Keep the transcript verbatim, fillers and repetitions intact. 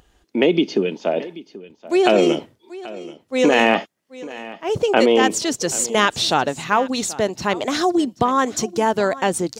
Maybe two inside. Maybe two inside. Really? I don't know. Really? I don't know. Really? Nah. Really? Nah. I think that I mean, that's just a I snapshot mean, of how we spend time and how we bond together as a